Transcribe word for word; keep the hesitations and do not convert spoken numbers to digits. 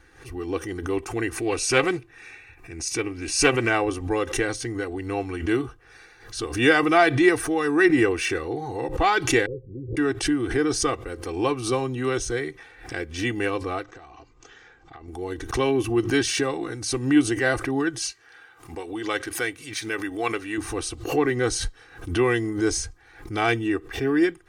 As we're looking to go twenty-four seven instead of the seven hours of broadcasting that we normally do. So if you have an idea for a radio show or podcast, be sure to hit us up at the love zone U S A at gmail dot com. I'm going to close with this show and some music afterwards, but we'd like to thank each and every one of you for supporting us during this nine-year period.